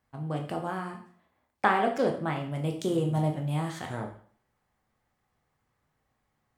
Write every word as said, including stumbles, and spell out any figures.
เหมือนกับว่าตายแล้วเกิดใหม่เหมือนในเกมอะไรแบบนี้ค่ะครับ